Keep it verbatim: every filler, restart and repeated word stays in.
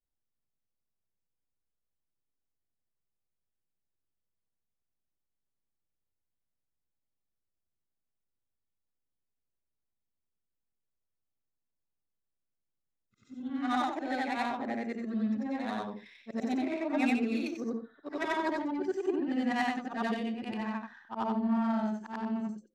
Nossa, que legal, deve ter sido muito legal. Eu sempre recomendo isso, porque é uma coisa muito simples, né? Você pode pegar algumas, algumas